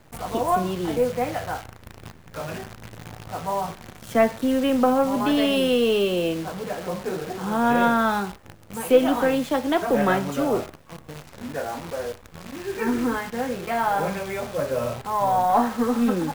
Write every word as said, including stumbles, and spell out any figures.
Hit sendiri. Ada galak tak? Kat mana? Kat bawah. Syakirin Baharudin. Tak budak doktor. Ha. Sally Farisha kenapa maju? Dah lambat. Ah, sorry dah. Warna apa dah? Oh. Hmm.